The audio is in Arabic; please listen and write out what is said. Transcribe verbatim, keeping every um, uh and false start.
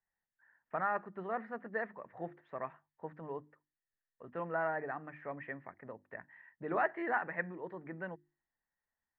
فانا كنت صغير في سته ابتدائي، فك- فخفت بصراحه، خفت من القطه. قلت لهم لا لا يا جدعان، مشروع مش هينفع كده وبتاع. دلوقتي لا، بحب القطط جدا.